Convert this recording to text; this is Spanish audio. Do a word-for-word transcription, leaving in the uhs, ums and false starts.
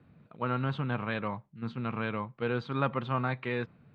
Bueno, no es un herrero, no es un herrero, pero es la persona que